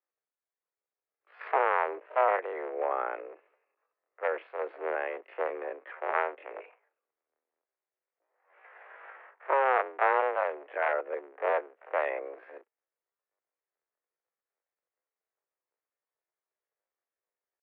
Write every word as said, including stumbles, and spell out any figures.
Psalm thirty-one, verses nineteen and twenty. How abundant are the good things